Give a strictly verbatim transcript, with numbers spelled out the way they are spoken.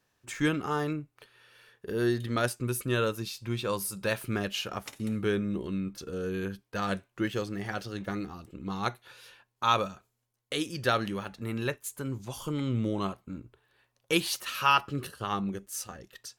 Türen ein. Äh, die meisten wissen ja, dass ich durchaus Deathmatch-affin bin und äh, da durchaus eine härtere Gangart mag. Aber A E W hat in den letzten Wochen und Monaten echt harten Kram gezeigt.